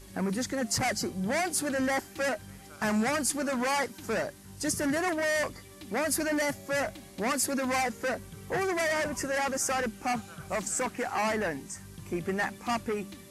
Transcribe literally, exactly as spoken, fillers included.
And we're just going to touch it once with the left foot and once with the right foot. Just a little walk, once with the left foot, once with the right foot, all the way over to the other side of, of Socket Island. Keeping that puppy